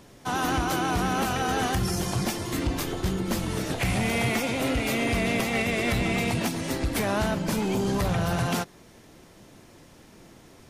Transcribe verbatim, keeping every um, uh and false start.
Hei Papua.